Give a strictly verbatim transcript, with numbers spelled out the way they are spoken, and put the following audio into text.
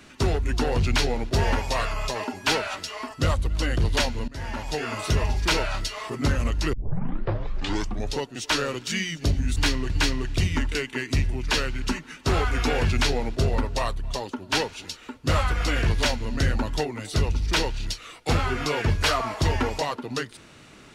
Throw up your guards, you know I'm a boy about to cause corruption. Master plan, cause I'm the man, my code is self-destruction. Banana clip. My fucking strategy, won't be still a killer key, and K K equals tragedy. Throw up your guards, you know I'm a boy about to cause corruption. Master plan, cause I'm the man, my code ain't self-destruction. Open up a album cover, about to make